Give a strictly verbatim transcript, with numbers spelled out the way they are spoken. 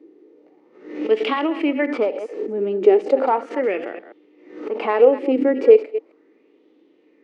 With cattle fever ticks looming just across the river, the cattle fever tick